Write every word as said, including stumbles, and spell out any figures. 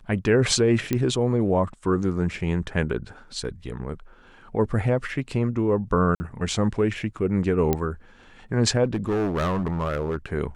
"I dare say she has only walked further than she intended," said Gimlet. "Or perhaps she came to a burn or some place she couldn't get over, and has had to go round a mile or two.